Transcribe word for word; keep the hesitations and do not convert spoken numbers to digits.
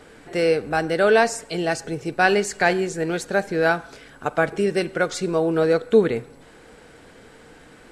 de banderolas en las principales calles de nuestra ciudad a partir del próximo uno de octubre.